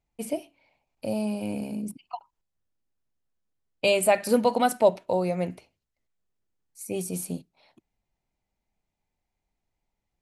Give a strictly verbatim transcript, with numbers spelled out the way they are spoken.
Dice. Eh, sí, exacto, es un poco más pop, obviamente. Sí, sí, sí.